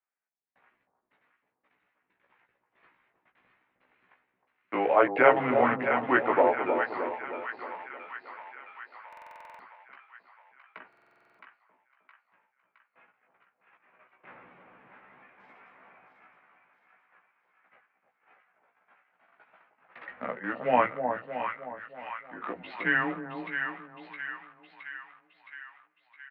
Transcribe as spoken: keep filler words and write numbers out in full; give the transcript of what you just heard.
So I definitely want to be quick about this. Now here's one. Here comes two.